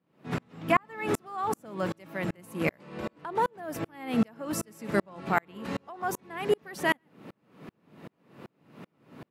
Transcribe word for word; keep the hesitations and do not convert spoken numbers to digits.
Gatherings will also look different this year. Among those planning to host a Super Bowl party, almost ninety percent